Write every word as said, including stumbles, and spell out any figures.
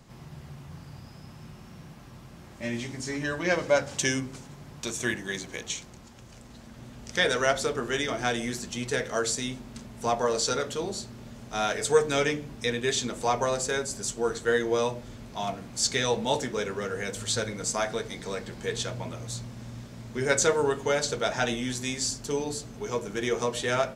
And as you can see here, we have about two to three degrees of pitch. Okay, that wraps up our video on how to use the G-Tech R C fly barless setup tools. Uh, it's worth noting, in addition to fly barless heads, this works very well on scale multi-bladed rotor heads for setting the cyclic and collective pitch up on those. We've had several requests about how to use these tools. We hope the video helps you out.